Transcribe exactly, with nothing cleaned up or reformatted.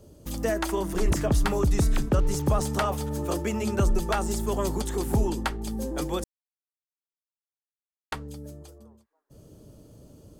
Tijd voor vriendschapsmodus, dat is pas straf. Verbinding, dat is de basis voor een goed gevoel. Een